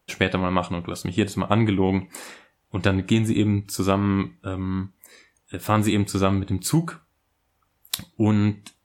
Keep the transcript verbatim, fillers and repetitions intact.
später mal machen und du hast mich jedes Mal angelogen. Und dann gehen sie eben zusammen, ähm, fahren sie eben zusammen mit dem Zug und